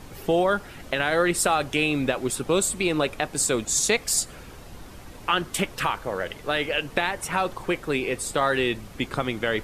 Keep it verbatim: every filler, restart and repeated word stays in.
four, and I already saw a game that was supposed to be in like episode six on TikTok already. Like, that's how quickly it started becoming very